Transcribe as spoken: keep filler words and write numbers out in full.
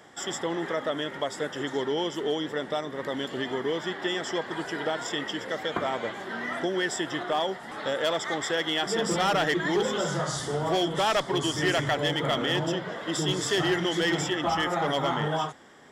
Estão num tratamento bastante rigoroso ou enfrentaram um tratamento rigoroso e têm a sua produtividade científica afetada. Com esse edital, elas conseguem acessar a recursos, voltar a produzir academicamente e se inserir no meio científico novamente.